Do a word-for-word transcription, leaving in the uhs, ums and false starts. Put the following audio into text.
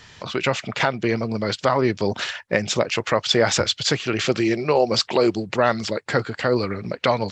which often can be among the most valuable intellectual property assets, particularly for the enormous global brands like Coca-Cola and McDonald's.